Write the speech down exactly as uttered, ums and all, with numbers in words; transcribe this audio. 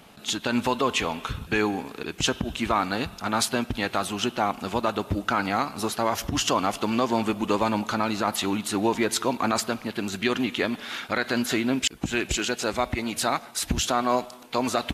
czy ten wodociąg był przepłukiwany, a następnie ta zużyta woda do płukania została wpuszczona w tą nową wybudowaną kanalizację ulicę Łowiecką, a następnie tym zbiornikiem retencyjnym przy, przy rzece Łapienica spuszczano tą zatrutą